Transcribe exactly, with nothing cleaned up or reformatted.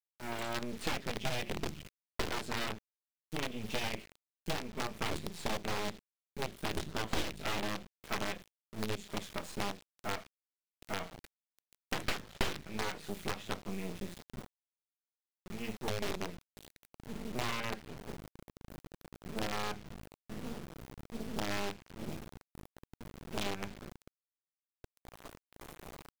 um, take a jag as a union jag, then grab face with the saw blade, wood fence across it, armour, cut it, and release across that saw, up, up. And now it's all flashed up on the edges. And you pull it over. There, there, there, there.